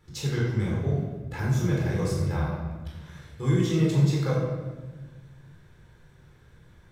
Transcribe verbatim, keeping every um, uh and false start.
책을 구매하고 단숨에 다 읽었습니다. 노유진의 정치값